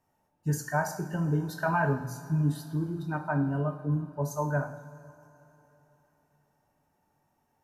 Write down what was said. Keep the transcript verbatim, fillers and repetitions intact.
Descasque também os camarões e misture-os na panela com um pó salgado.